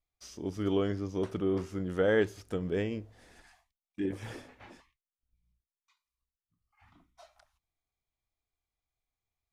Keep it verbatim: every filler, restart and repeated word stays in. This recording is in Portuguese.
os vilões dos outros universos também. Teve-